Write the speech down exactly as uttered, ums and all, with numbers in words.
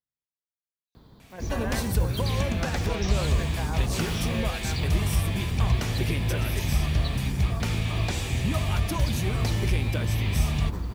The mission so far back on the road. It's here too much, and this is the beat up. You can't touch this. Yo, I told you, you can't touch this.